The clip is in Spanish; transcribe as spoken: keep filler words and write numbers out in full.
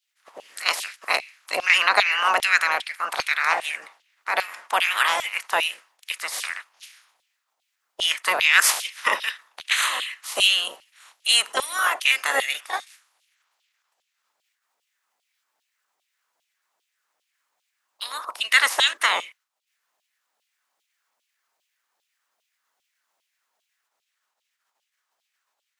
eso, eh, imagino que en algún momento voy a tener que contratar a alguien, pero por ahora estoy, estoy sola. Y estoy bien así. Sí. ¿Y tú a qué te dedicas? Oh, qué interesante.